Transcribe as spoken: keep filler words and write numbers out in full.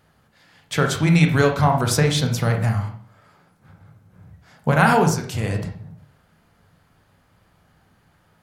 Church, we need real conversations right now. When I was a kid,